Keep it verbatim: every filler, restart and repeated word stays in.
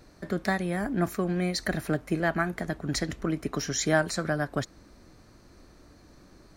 estatutària no feu més que reflectir la manca de consens polític-social sobre la qüestió.